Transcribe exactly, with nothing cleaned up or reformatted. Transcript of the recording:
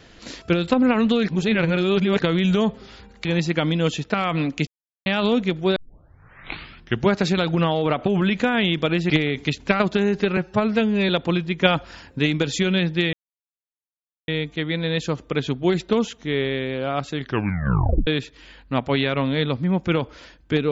Pero de todas maneras, no todo el Hussein Argentina de Cabildo que en ese camino se está, que está planeado y que pueda, que pueda estallar alguna obra pública, y parece que, que está, ustedes te respaldan en la política de inversiones de eh, que vienen esos presupuestos que hace el Cabildo. Ustedes no apoyaron eh, los mismos, pero pero